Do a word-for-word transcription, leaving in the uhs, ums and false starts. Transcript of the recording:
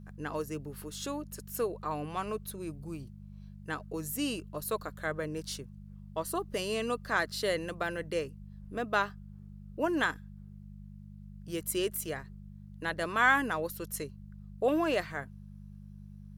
na ozebufu show tetew awoma no to egui na ozi oso kakraba nechi oso panyin no ka che ne ba no de meba wona yetietia na damara na wosote wo ho ye ha